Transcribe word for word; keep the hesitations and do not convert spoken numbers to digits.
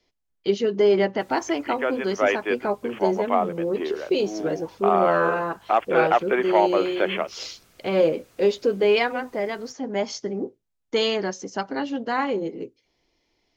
Ajudei ele até passar em because cálculo it dois. Você sabe que invited cálculo dois é reformer muito parliamentarians difícil, mas eu who fui are lá, eu after after the reformer ajudei. session. É, eu estudei a matéria do semestre inteiro, assim, só para ajudar ele.